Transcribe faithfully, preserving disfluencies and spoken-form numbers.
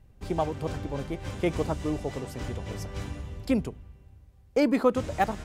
সীমাবদ্ধ থাকিব নেকি সেই কথাক লৈও সকলো চিন্তিত হৈছে কিন্তু এই বিষয়টোত এটা